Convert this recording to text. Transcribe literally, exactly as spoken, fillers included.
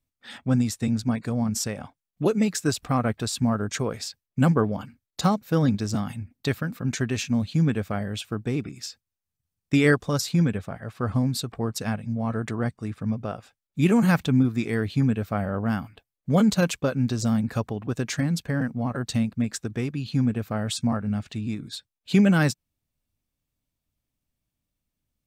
when these things might go on sale. What makes this product a smarter choice? Number one. Top filling design, different from traditional humidifiers for babies. The AirPlus humidifier for home supports adding water directly from above. You don't have to move the air humidifier around. One-touch button design coupled with a transparent water tank makes the baby humidifier smart enough to use. Humanized